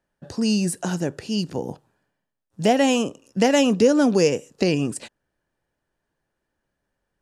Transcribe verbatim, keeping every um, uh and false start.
please other people. That ain't, that ain't dealing with things.